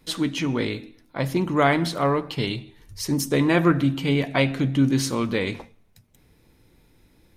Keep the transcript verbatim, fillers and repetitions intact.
switch away. I think rhymes are okay. Since they never decay, I could do this all day.